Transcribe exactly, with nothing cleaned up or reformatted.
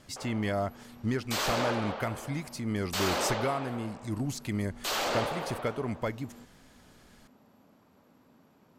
о межнациональном конфликте между цыганами и русскими, конфликте, в котором погиб